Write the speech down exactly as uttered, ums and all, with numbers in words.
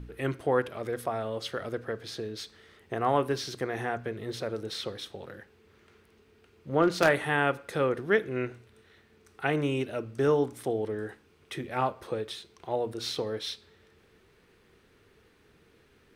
import other files for other purposes, and all of this is going to happen inside of this source folder. Once I have code written, I need a build folder to output all of the source.